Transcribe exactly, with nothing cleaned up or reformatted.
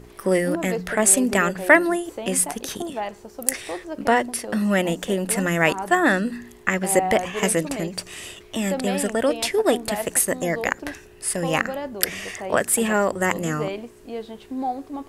glue and pressing down firmly is the key. But when it came to my right thumb, I was a bit hesitant, and it was a little too late to fix the air gap. So yeah, let's see how that now